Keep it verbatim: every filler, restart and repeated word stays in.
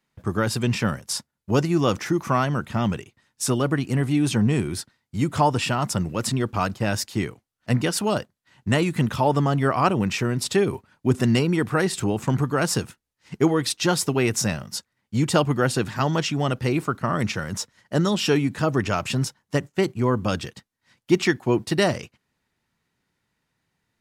Progressive Insurance. Whether you love true crime or comedy, celebrity interviews or news, you call the shots on what's in your podcast queue. And guess what? Now you can call them on your auto insurance too with the Name Your Price tool from Progressive. It works just the way it sounds. You tell Progressive how much you want to pay for car insurance, and they'll show you coverage options that fit your budget. Get your quote today